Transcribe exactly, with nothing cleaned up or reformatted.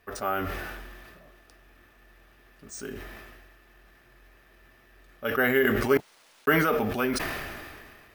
time. Let's see. Like right here, it blink, brings up a blank.